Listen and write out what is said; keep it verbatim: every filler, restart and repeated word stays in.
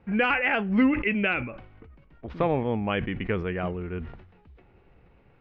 not have loot in them? Well, some of them might be because they got looted.